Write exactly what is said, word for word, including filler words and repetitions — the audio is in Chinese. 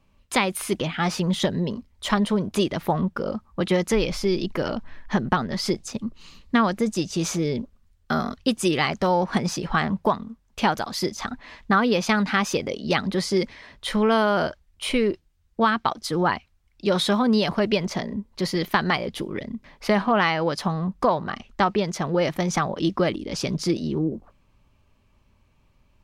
再次给他新生命，穿出你自己的风格，我觉得这也是一个很棒的事情。那我自己其实呃一直以来都很喜欢逛跳蚤市场，然后也像他写的一样，就是除了去挖宝之外，有时候你也会变成就是贩卖的主人。所以后来我从购买到变成我也分享我衣柜里的闲置衣物。